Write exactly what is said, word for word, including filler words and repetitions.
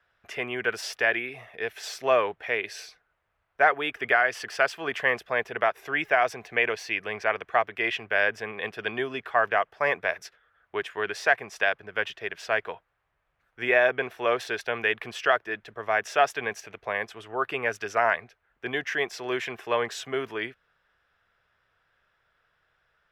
continued at a steady, if slow, pace. That week, the guys successfully transplanted about three thousand tomato seedlings out of the propagation beds and into the newly carved-out plant beds, which were the second step in the vegetative cycle. The ebb and flow system they'd constructed to provide sustenance to the plants was working as designed, the nutrient solution flowing smoothly.